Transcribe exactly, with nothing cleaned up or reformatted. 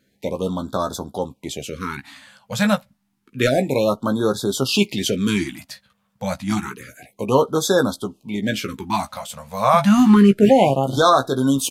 och vem man tar som kompis och så här. Och sen att det andra är att man gör sig så skicklig som möjligt på att göra det här. Och då, då senast då blir människorna på bakhasen och va? Då manipulerar. Ja, att är det inte